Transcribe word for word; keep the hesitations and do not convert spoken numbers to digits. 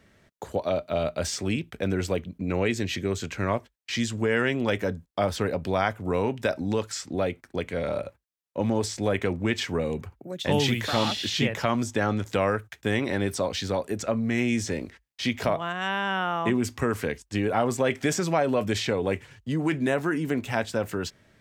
qu- uh, uh, asleep and there's like noise and she goes to turn off. She's wearing like a uh, sorry a black robe that looks like like a almost like a witch robe. Which and she comes she comes down the dark thing and it's all she's all it's amazing. She caught. Wow. It was perfect, dude. I was like, this is why I love this show. Like, you would never even catch that first.